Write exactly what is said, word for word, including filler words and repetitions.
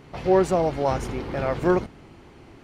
horizontal velocity and our vertical